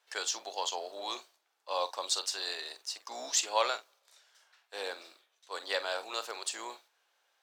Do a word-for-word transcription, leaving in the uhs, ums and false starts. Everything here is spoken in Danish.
kørt Supercross overhovedet, og kom så til, til Goose i Holland, øhm, på en Yamaha et hundrede femogtyve,